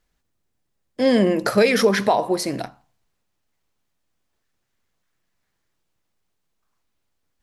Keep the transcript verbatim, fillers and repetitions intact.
嗯，可以说是保护性的。